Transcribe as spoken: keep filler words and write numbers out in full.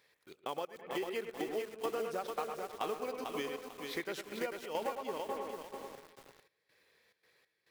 আমাদের কেকের গোপন উপাদান যা ভালো করে তুলবে সেটা শুনলে আপনি অবাকই হবেন।